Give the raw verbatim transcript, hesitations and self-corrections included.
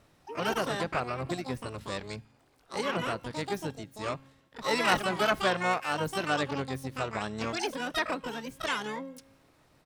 Ho notato che parlano quelli che stanno fermi. E io ho notato che questo tizio è rimasto ancora fermo ad osservare quello che si fa al bagno. Quindi secondo te è qualcosa di strano?